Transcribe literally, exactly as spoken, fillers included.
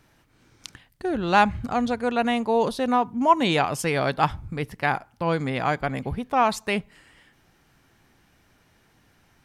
Kyllä, on se kyllä niin kuin, siinä on monia asioita, mitkä toimii aika niin kuin hitaasti.